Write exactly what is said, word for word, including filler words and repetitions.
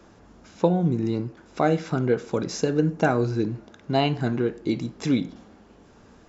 four million five hundred forty seven thousand nine hundred eighty three